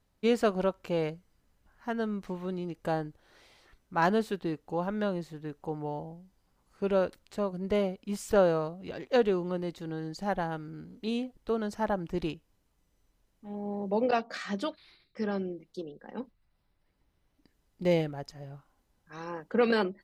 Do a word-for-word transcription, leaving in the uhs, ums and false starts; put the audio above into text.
위에서 그렇게 하는 부분이니까 많을 수도 있고 한 명일 수도 있고 뭐 그렇죠. 근데 있어요. 열렬히 응원해주는 사람이 또는 사람들이. 어, 뭔가 가족 그런 느낌인가요? 네, 맞아요. 아, 그러면